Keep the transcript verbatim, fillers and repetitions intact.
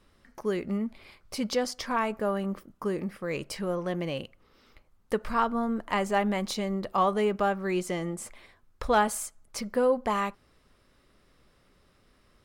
gluten, to just try going gluten-free, to eliminate. The problem, as I mentioned, all the above reasons, plus to go back